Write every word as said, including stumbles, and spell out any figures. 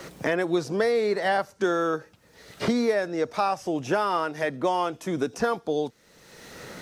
And it was made after he and the Apostle John had gone to the temple.